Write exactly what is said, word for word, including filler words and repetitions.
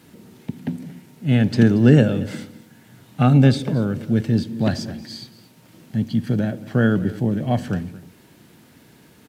and to live on this earth with his blessings. Thank you for that prayer before the offering.